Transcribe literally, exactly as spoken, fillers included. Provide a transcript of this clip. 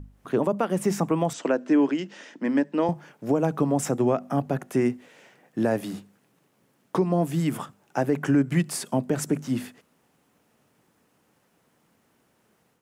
On ne va pas rester simplement sur la théorie, mais maintenant, voilà comment ça doit impacter la vie. Comment vivre avec le but en perspective.